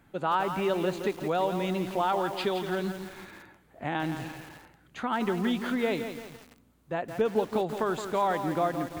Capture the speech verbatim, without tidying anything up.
with idealistic, well-meaning flower children and trying to recreate that biblical first garden, Garden of